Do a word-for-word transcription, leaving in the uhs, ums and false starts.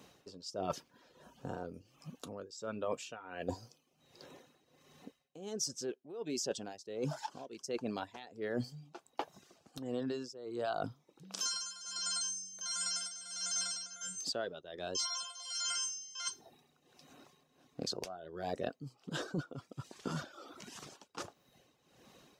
and stuff, um, where the sun don't shine. And since it will be such a nice day, I'll be taking my hat here, and it is a, uh, sorry about that, guys. Makes a lot of racket.